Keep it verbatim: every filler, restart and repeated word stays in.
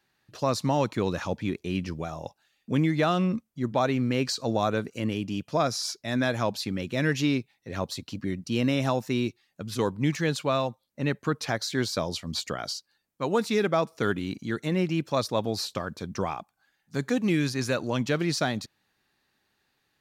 plus molecule to help you age well. When you're young, your body makes a lot of N A D plus, and that helps you make energy. It helps you keep your D N A healthy, absorb nutrients well, and it protects your cells from stress. But once you hit about thirty, your N A D plus levels start to drop. The good news is that longevity scientists